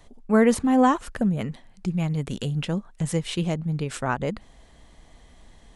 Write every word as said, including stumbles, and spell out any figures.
"Where does my laugh come in?" demanded the angel, as if she had been defrauded.